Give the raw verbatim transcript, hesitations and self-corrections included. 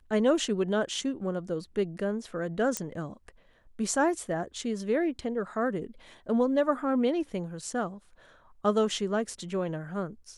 I know she would not shoot one of those big guns for a dozen elk. Besides that, she is very tender-hearted and will never harm anything herself, although she likes to join our hunts.